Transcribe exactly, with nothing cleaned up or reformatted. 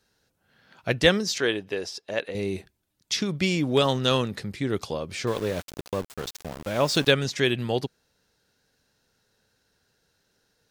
I demonstrated this at a to-be well-known computer club shortly after the club first formed. I also demonstrated multiple